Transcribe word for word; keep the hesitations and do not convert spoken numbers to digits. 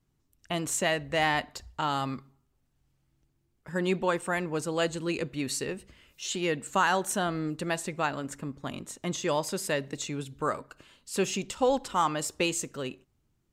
and said that um, her new boyfriend was allegedly abusive. She had filed some domestic violence complaints, and she also said that she was broke. So she told Thomas, basically,